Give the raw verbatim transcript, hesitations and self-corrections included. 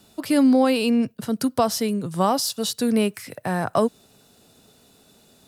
Ook heel mooi in van toepassing was, was toen ik uh, ook